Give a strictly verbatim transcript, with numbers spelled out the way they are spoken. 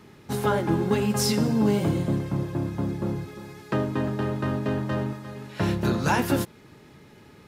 Find a way to win. The life of